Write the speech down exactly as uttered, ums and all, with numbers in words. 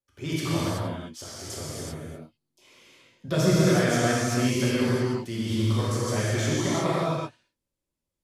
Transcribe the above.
Pitcoin, sagte Zauberfeuer. Das ist bereits mein zehnter Club, die ich in kurzer Zeit besuche, aber